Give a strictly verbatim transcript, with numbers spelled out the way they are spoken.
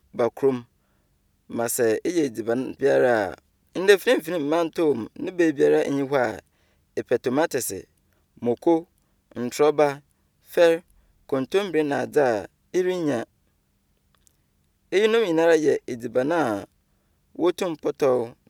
bakrom. Masa eye diban biara inde finfin mantom ne be biara enyi hɔ a epe tomatoes, moko, ntroba, fer, kontombre na adza irinya. Eyinom nyinara ye ediban a wotum pɔtɔ